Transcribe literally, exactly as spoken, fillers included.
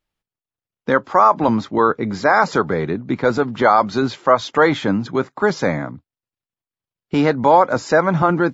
Their problems were exacerbated because of Jobs's frustrations with Chris-Ann. He had bought a seven hundred